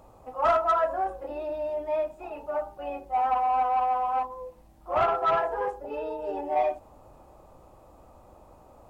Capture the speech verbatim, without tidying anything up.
Кого зустрінець і попита, кого зустрінець.